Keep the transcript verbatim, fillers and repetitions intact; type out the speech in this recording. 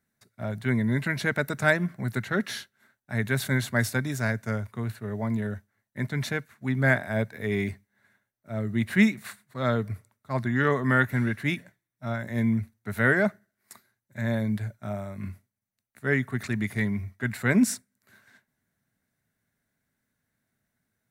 uh, doing an internship at the time with the church. I had just finished my studies. I had to go through a one-year internship. We met at a, a retreat uh, called the Euro-American Retreat uh, in Bavaria, and um, very quickly became good friends.